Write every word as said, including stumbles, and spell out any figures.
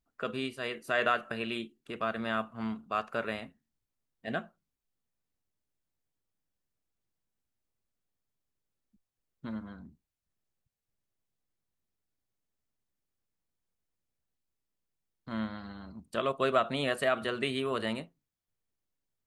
कभी शायद शायद आज पहेली के बारे में आप हम बात कर रहे हैं, है ना। हम्म हम्म। हम्म, चलो कोई बात नहीं, वैसे आप जल्दी ही वो हो जाएंगे।